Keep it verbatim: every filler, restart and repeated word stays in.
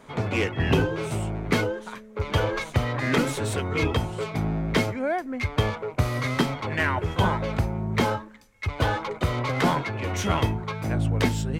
Get loose, loose, loose as a goose. You heard me. Now funk, funk, funk your trunk. That's what I say.